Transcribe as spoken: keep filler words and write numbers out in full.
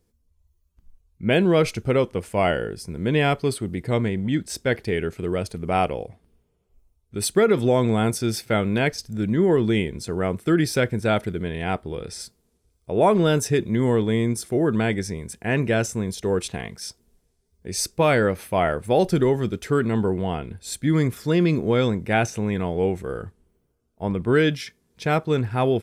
Men rushed to put out the fires, and the Minneapolis would become a mute spectator for the rest of the battle. The spread of long lances found next the New Orleans around thirty seconds after the Minneapolis. A long lance hit New Orleans forward magazines and gasoline storage tanks. A spire of fire vaulted over the turret number one, spewing flaming oil and gasoline all over. On the bridge, Chaplain Howell